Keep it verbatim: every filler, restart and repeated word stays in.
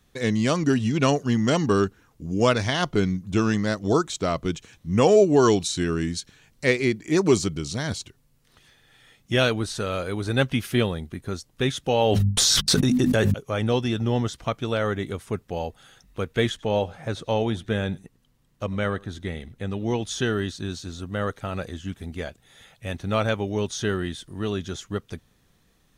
and younger, you don't remember what happened during that work stoppage. No World Series. It, it was a disaster. Yeah, it was uh, it was an empty feeling because baseball, I, I know the enormous popularity of football, but baseball has always been America's game. And the World Series is as Americana as you can get. And to not have a World Series really just ripped the